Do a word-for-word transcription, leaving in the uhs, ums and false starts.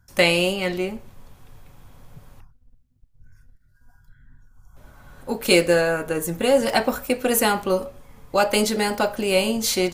Tem ali. O que da, das empresas? É porque, por exemplo, o atendimento ao cliente